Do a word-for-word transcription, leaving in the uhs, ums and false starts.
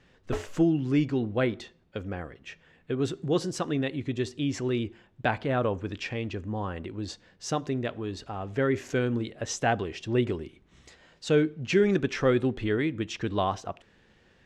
the full legal weight of marriage. It was, wasn't something that you could just easily back out of with a change of mind. It was something that was uh, very firmly established legally. So during the betrothal period, which could last up to